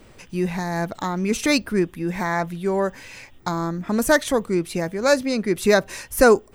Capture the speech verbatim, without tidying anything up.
You have um, your straight group. You have your um, homosexual groups. You have your lesbian groups. You have so